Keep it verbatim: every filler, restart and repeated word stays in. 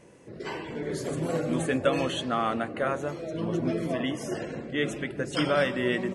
Nos sentamos na, na casa, estamos muito felizes e a expectativa é de, de